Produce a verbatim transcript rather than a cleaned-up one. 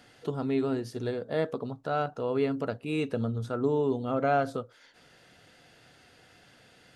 tus amigos, decirle, epa, ¿cómo estás? ¿Todo bien por aquí? Te mando un saludo, un abrazo.